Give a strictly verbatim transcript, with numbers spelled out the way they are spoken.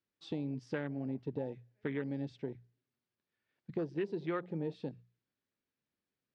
ceremony today for your ministry. Because this is your commission.